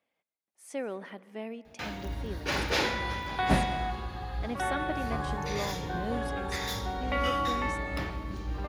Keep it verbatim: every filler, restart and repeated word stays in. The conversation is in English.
Cyril had very tender feelings for monkeys, and if somebody mentioned long noses, he would look very sad.